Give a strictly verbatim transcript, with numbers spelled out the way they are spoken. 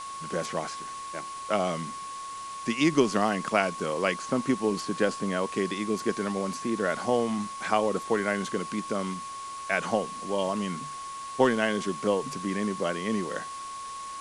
the best roster. Yeah. Um, the Eagles are ironclad, though. Like, some people are suggesting, okay, the Eagles get the number one seed or at home. How are the forty-niners going to beat them at home? Well, I mean, forty-niners are built to beat anybody anywhere.